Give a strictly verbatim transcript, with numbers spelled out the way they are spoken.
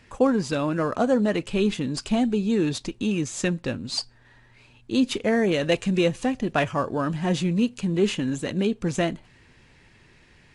Cortisone or other medications can be used to ease symptoms. Each area that can be affected by heartworm has unique conditions that may present